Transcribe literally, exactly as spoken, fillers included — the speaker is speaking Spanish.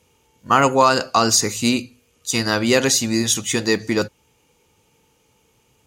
Marwan al-Sehhi, quien había recibido instrucción de pilotaje.